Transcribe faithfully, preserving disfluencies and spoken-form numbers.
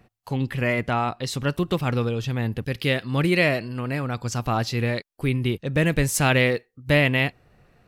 concreta e soprattutto farlo velocemente, perché morire non è una cosa facile, quindi è bene pensare bene